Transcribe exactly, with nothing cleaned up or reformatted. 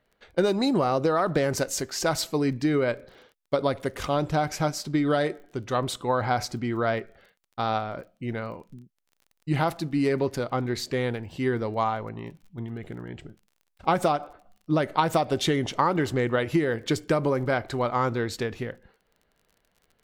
And then meanwhile, there are bands that successfully do it, but like the context has to be right. The drum score has to be right. Uh, you know, you have to be able to understand and hear the why when you, when you make an arrangement. I thought, like, I thought the change Anders made right here, just doubling back to what Anders did here.